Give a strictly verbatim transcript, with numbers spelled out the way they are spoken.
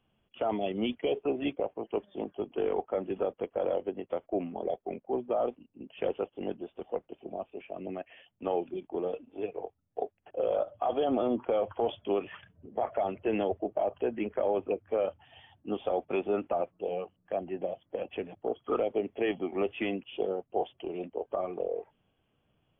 cea mai mică, să zic, a fost obținută de o candidată care a venit acum la concurs, dar și această medie este foarte frumoasă, și anume nouă virgulă zero opt. Avem încă posturi vacante, neocupate, din cauza că nu s-au prezentat candidați pe acele posturi. Avem trei virgulă cinci posturi în total